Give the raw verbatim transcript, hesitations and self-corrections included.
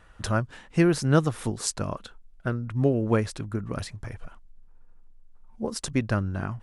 time. Here is another false start and more waste of good writing paper. What's to be done now?